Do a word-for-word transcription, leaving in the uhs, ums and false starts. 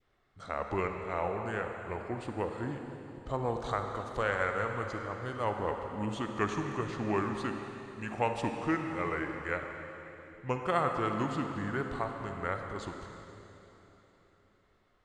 หาเบิร์นเอาท์เนี่ยเราก็รู้สึกว่าเฮ้ยถ้าเราทานกาแฟนะมันจะทำให้เราแบบรู้สึกกระชุ่มกระชวยรู้สึกมีความสุขขึ้นอะไรอย่างเงี้ยมันก็อาจจะรู้สึกดีได้พักหนึ่งนะแต่สุด